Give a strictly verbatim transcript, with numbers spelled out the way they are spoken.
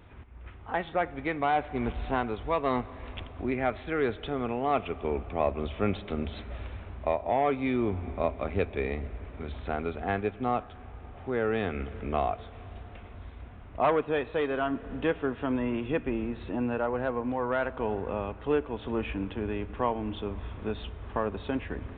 I should like to begin by asking Mister Sanders whether we have serious terminological problems. For instance, uh, are you a, a hippie, Mister Sanders? And if not, wherein not? I would say that I'm different from the hippies in that I would have a more radical uh, political solution to the problems of this part of the century.